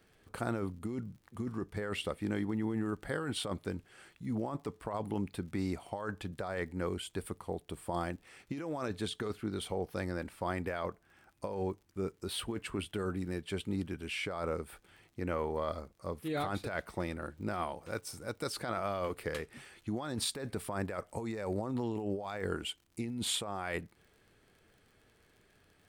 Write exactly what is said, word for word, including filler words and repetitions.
kind of good good repair stuff. You know, when, you, when you're repairing something, you want the problem to be hard to diagnose, difficult to find. You don't want to just go through this whole thing and then find out, oh, the, the switch was dirty and it just needed a shot of, you know, uh, of contact cleaner. No, that's that, that's kind of, oh, okay. You want instead to find out, oh, yeah, one of the little wires inside